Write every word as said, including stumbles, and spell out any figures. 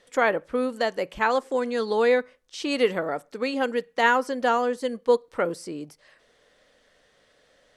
try to prove that the California lawyer cheated her of three hundred thousand dollars in book proceeds.